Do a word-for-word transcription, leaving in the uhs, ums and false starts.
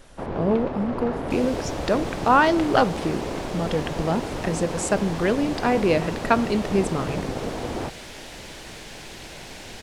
"Oh, Uncle Felix, don't I love you!" muttered Bluff, as if a sudden brilliant idea had come into his mind.